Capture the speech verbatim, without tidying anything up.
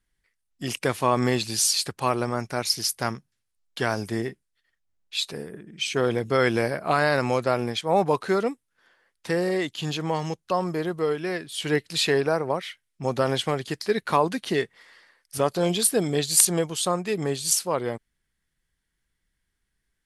İlk defa meclis, işte parlamenter sistem geldi. İşte şöyle böyle aynen modernleşme, ama bakıyorum T ikinci Mahmut'tan beri böyle sürekli şeyler var. Modernleşme hareketleri kaldı ki zaten öncesinde Meclis-i Mebusan diye meclis var yani.